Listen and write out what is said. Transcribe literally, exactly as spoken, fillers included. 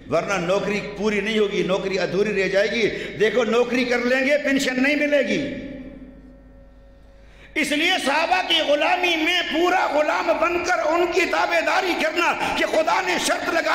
वरना नौकरी पूरी नहीं होगी, नौकरी अधूरी रह जाएगी। देखो नौकरी कर लेंगे पेंशन नहीं मिलेगी, इसलिए साहबा की गुलामी में पूरा गुलाम बनकर उनकी ताबेदारी करना कि खुदा ने शर्त लगा